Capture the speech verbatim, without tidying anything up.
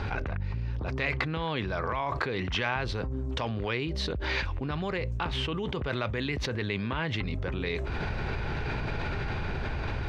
La techno, il rock, il jazz, Tom Waits, un amore assoluto per la bellezza delle immagini, per le